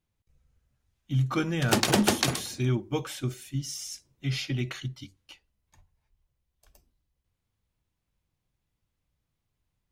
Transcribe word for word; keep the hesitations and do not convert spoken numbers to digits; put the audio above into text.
Il connaît un bon succès au box-office et chez les critiques.